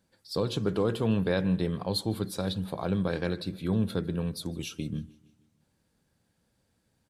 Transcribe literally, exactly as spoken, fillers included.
Solche Bedeutungen werden dem Ausrufezeichen vor allem bei relativ jungen Verbindungen zugeschrieben.